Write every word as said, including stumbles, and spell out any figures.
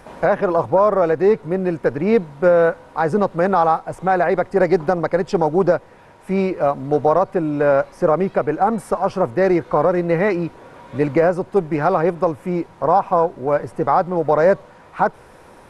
اخر الاخبار لديك من التدريب، عايزين نطمئن على اسماء لعيبه كتيره جدا ما كانتش موجوده في مباراه السيراميكا بالامس. اشرف داري القرار النهائي للجهاز الطبي، هل هيفضل في راحه واستبعاد من المباريات حتى